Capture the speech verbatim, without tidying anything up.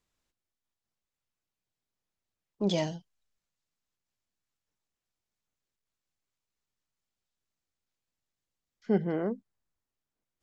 Ya. Ujú.